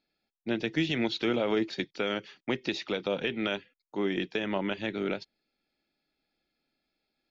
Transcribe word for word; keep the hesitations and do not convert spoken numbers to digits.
Nende küsimuste üle võiksite mõtiskleda enne, kui teema mehega üles.